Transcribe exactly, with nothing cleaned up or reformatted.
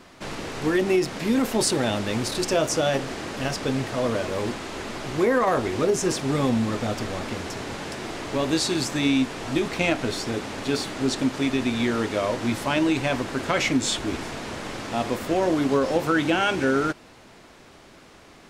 We're in these beautiful surroundings just outside Aspen, Colorado. Where are we? What is this room we're about to walk into? Well, this is the new campus that just was completed a year ago. We finally have a percussion suite. Uh, before we were over yonder.